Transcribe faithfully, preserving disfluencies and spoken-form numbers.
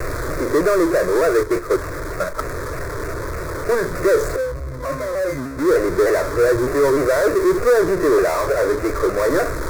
qui était dans les canaux avec des crottes. Full test. Elle est belle, après ajouter au rivage et peut ajouter au large avec des creux moyens.